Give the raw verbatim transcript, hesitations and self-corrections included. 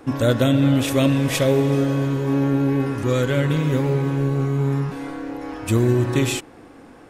तदं श्वंशौ वरणियो ज्योतिष